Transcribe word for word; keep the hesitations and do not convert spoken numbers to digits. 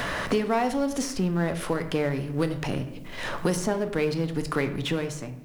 The arrival of the steamer at Fort Garry, Winnipeg, was celebrated with great rejoicing.